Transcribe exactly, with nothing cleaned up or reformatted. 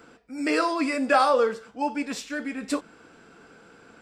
million dollars will be distributed to